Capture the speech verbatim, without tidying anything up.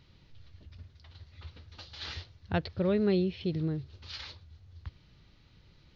открой мои фильмы